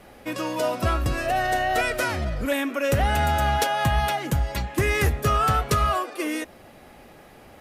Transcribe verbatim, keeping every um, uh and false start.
Outra vez, lembrei.